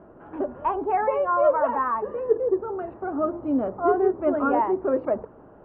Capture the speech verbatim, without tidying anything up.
And carrying all of our bags. Thank you so much for hosting us. This has been honestly so much fun.